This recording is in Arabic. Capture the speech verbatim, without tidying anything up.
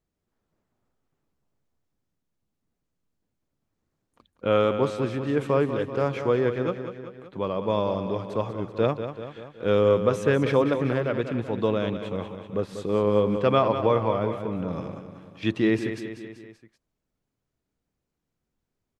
أه بص، جي تي اي خمسة لعبتها شويه كده، كنت بلعبها عند واحد صاحبي بتاع. أه بس هي مش هقول لك ان هي لعبتي المفضله يعني بصراحه، بس أه متابع اخبارها وعارف ان جي تي اي ستة